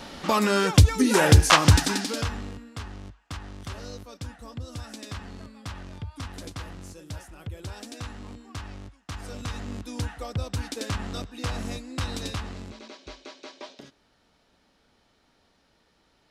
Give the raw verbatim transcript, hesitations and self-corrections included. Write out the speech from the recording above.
Banne, vi alle sammen din ven. Glad for du er kommet herhen. Du kan danse eller snakke eller hen. Så længe du er godt op i den og bliver hængende lidt.